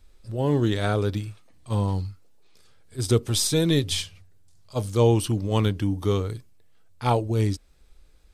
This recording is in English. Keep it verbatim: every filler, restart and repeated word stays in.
one reality um, is the percentage of those who want to do good outweighs